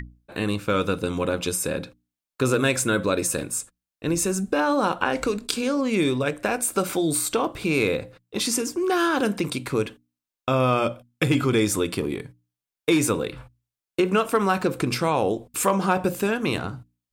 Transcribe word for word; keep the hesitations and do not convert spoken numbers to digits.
any further than what I've just said, because it makes no bloody sense. And he says, Bella, I could kill you. Like, that's the full stop here. And she says, nah, I don't think you could. Uh, he could easily kill you. Easily. If not from lack of control, from hypothermia.